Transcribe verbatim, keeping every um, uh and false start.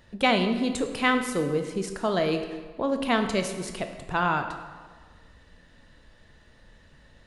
Again he took counsel with his colleague while the Countess was kept apart.